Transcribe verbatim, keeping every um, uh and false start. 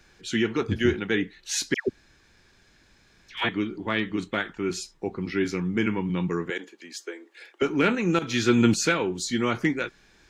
So you've got to do it in a very special. Why it goes back to this Occam's razor minimum number of entities thing. But learning nudges in themselves, you know, I think that